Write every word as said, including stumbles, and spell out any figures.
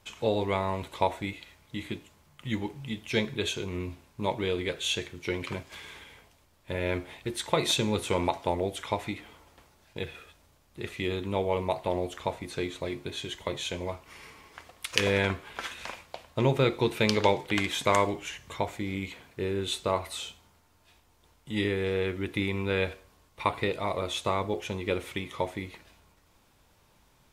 all round coffee. You could you you drink this and not really get sick of drinking it. Um, it's quite similar to a McDonald's coffee. If if you know what a McDonald's coffee tastes like, this is quite similar. Um, another good thing about the Starbucks coffee is that you redeem the packet at a Starbucks and you get a free coffee.